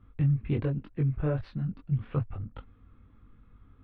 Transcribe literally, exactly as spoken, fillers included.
impudent, impertinent, and flippant.